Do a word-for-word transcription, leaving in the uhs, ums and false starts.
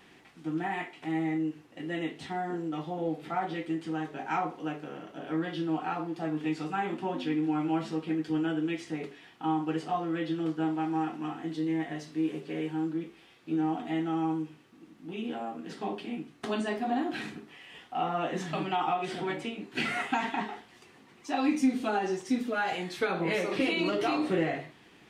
the Mac, and and then it turned the whole project into like a album, like a, a original album type of thing. So it's not even poetry anymore. It more so came into another mixtape. Um, but it's all originals done by my my engineer S B, aka Hungry. You know, and um, we um, it's called King. When's that coming out? uh, it's coming out August fourteenth. Charlie Two Flies is Two Fly in Trouble. Yeah, so King, look King, out for that.